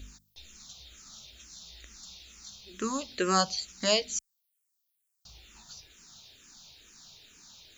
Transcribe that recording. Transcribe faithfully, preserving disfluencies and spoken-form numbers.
дудь двадцать пять